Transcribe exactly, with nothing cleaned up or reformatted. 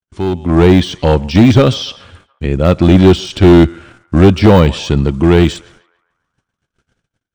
full grace of Jesus, may that lead us to rejoice in the grace